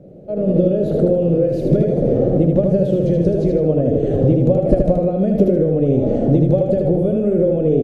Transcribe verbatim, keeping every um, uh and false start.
Îmi doresc un respect din partea societății române, din partea Parlamentului României, din partea Guvernului României.